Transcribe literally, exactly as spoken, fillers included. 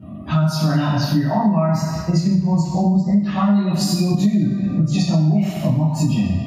Parts for an atmosphere on Mars is composed almost entirely of C O two, with just a whiff of oxygen.